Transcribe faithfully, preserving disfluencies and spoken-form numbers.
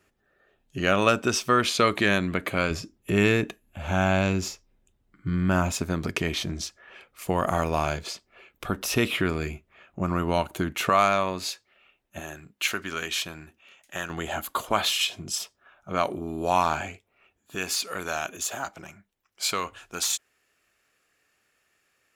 You got to let this verse soak in because it has massive implications for our lives, particularly when we walk through trials and tribulation and we have questions about why this or that is happening. So the